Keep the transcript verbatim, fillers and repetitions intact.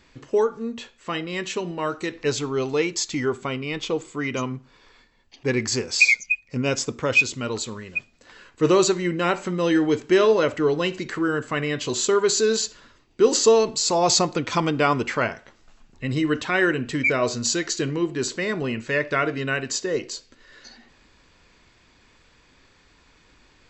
Important financial market as it relates to your financial freedom that exists, and that's the precious metals arena. For those of you not familiar with Bill, after a lengthy career in financial services, Bill saw, saw something coming down the track, and he retired in two thousand six and moved his family, in fact, out of the United States.